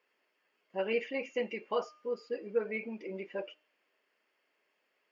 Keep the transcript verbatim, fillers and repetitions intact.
Tariflich sind die Postbusse überwiegend in die Verk